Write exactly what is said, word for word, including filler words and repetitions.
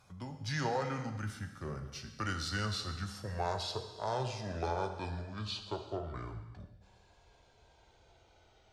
de óleo lubrificante, presença de fumaça azulada no escapamento.